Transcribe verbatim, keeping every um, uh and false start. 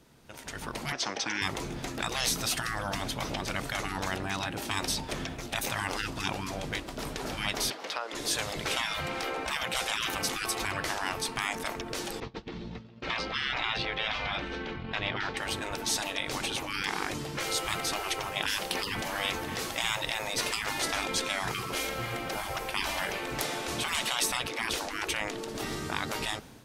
For quite some time. At least the stronger ones, the ones that have got armor and melee defense, if they're on that level, will be quite time consuming to kill. They would give the offense lots of time to come around and spank them. As long as you deal with any archers in the vicinity, which is why I spend so much money on cavalry and in these camps to help scare off Roman cavalry. So in any case, thank you guys for watching. Uh, good game.